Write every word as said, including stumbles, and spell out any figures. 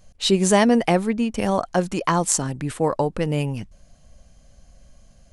She examined every detail of the outside before opening it.